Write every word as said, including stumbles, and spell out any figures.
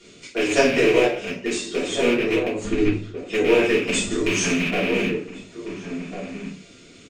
Mediante ante situazioni di conflitto che vuole distruggere